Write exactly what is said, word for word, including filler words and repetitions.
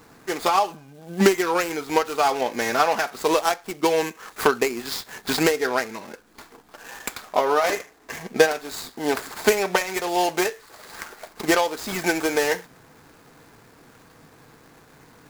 So I'll make it rain as much as I want, man. I don't have to. So look, I keep going for days. Just, just make it rain on it. All right. Then I just, you know, finger bang it a little bit. Get all the seasonings in there.